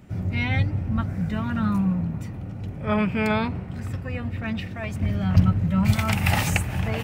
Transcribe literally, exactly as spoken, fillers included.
And McDonald's. Uh-huh. Gusto ko yung french fries nila. McDonald's steak.